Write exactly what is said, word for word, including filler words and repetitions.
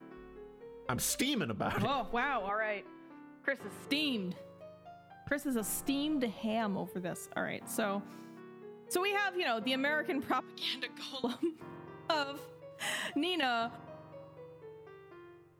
I'm steaming about it. Oh, wow. All right. Chris is steamed. Chris is a steamed ham over this. All right. So, so we have, you know, the American propaganda golem of Nina